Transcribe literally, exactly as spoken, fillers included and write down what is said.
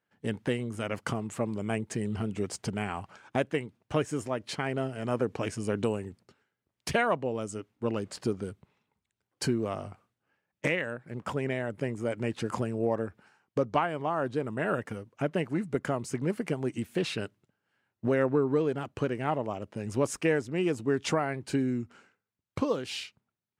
in things that have come from the nineteen hundreds to now. I think places like China and other places are doing terrible as it relates to the to uh, air and clean air and things of that nature, clean water. But by and large, in America, I think we've become significantly efficient where we're really not putting out a lot of things. What scares me is we're trying to push